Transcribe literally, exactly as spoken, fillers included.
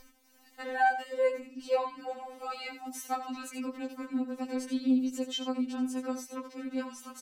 Rady Regionu Województwa Podlaskiego Platformy Obywatelskiej i wiceprzewodniczącego struktury Białostockiej.